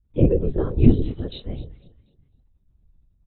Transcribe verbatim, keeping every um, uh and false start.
David was not used to such things.